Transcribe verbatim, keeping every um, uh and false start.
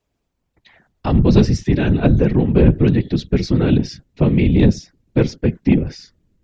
Ambos asistirán al derrumbe de proyectos personales, familias, perspectivas.